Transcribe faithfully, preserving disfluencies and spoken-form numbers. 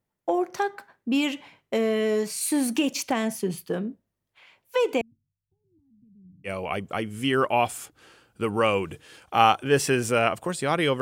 Ortak bir e, süzgeçten süzdüm ve de I, I veer off the road. Uh, this is, uh, of course, the audio